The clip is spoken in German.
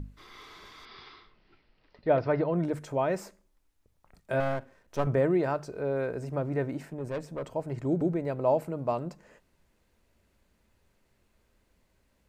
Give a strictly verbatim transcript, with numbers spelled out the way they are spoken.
Ja, das war hier Only Live Twice. Äh, John Barry hat äh, sich mal wieder, wie ich finde, selbst übertroffen. Ich lobe ihn ja am laufenden Band.